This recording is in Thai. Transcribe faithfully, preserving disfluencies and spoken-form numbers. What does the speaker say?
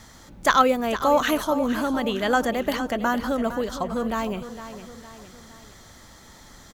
จะเอายังไงก็ให้ข้อมูลเพิ่มมาดีแล้วเราจะได้ไปทำกันบ้านเพิ่มแล้วคุยกับเขาเพิ่มได้ไง